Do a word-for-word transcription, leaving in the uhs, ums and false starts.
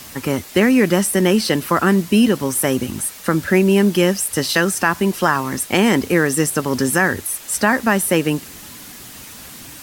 Market, they're your destination for unbeatable savings. From premium gifts to show-stopping flowers and irresistible desserts. Start by saving